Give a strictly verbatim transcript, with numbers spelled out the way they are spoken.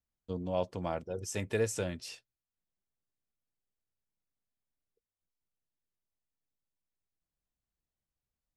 no, no alto mar. Deve ser interessante.